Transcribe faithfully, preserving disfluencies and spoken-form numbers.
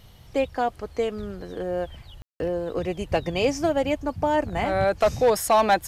teka, potem uh, uredita gnezdo, verjetno par, ne? E, tako, samec